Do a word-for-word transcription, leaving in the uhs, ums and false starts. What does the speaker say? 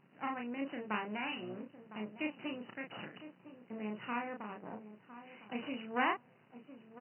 only mentioned by name in fifteen scriptures in the entire Bible. And she's wrapped